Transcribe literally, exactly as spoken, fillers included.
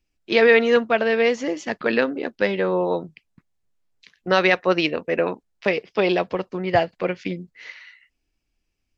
y había venido un par de veces a Colombia, pero no había podido, pero fue, fue la oportunidad por fin.